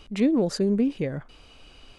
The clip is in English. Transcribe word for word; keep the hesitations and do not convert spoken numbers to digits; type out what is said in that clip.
June will soon be here.